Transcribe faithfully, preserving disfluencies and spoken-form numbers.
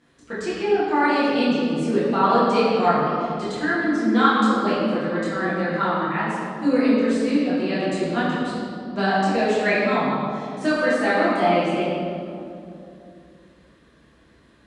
particular party of Indians who had followed Dick Varley, determined not to wait for the return of their comrades, who were in pursuit of the other two hunters, but to go straight home. So for several days they